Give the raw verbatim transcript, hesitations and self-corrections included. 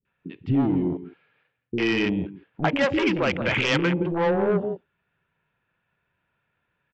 to do in, I guess he's like the Hammond role.